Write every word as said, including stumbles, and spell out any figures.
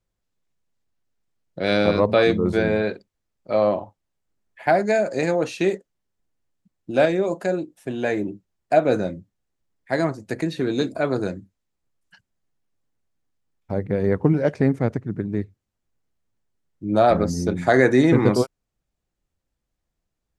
آه قربت طيب الأذن. اه آه، حاجة، ايه هو الشيء لا يؤكل في الليل ابدا؟ حاجة ما تتاكلش بالليل ابدا. حاجة هي كل الأكل ينفع تاكل بالليل لا بس يعني. الحاجة دي انت تقول مس...